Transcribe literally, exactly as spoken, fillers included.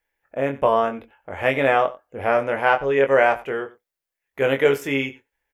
and Bond are hanging out. They're having their happily ever after. Gonna go see